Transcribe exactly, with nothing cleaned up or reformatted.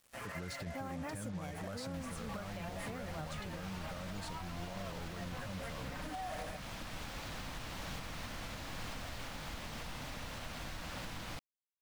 list including ten life lessons that are valuable for everyone to learn regardless of who you are or where you come from.